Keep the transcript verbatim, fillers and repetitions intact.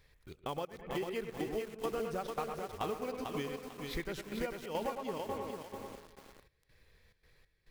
আমাদের কেকের গোপন উপাদান যা স্বাদটা ভালো করে তুলবে সেটা শুনলে আপনি অবাকই হবেন।